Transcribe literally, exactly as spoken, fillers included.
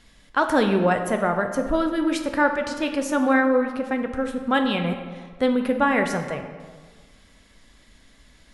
"I'll tell you what," said Robert. "Suppose we wish the carpet to take us somewhere where we could find a purse with money in it. Then we could buy her something."